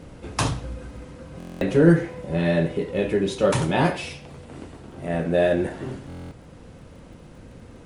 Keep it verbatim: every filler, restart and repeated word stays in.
Enter, and hit enter to start the match, and then